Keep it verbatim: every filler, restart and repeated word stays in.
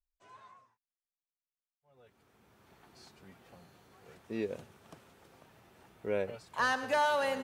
More like street punk. Like yeah. Right. I'm going